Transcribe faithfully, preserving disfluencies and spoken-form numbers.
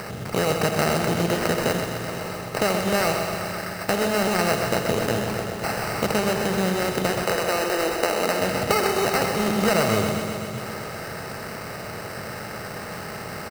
No, it's not that easy to system. So, no, I didn't really have expectations. Because this is maybe the best way to go into this, but whatever. Whatever.